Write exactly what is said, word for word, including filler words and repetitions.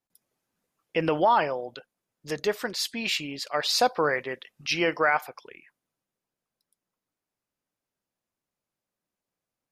In the wild, the different species are separated geographically.